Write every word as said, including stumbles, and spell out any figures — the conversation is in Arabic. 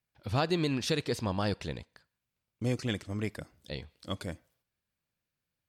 فهذه من شركة اسمها مايو كلينيك. مايو كلينيك في أمريكا. أيوه. أوكي.